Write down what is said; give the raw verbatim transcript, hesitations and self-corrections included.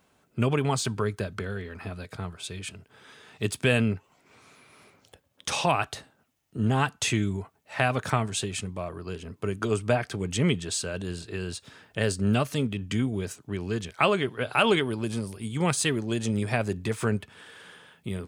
Nobody wants to break that barrier and have that conversation. It's been taught not to have a conversation about religion, but it goes back to what Jimmy just said, is is it has nothing to do with religion. I look at I look at religion, you want to say religion, you have the different, you know,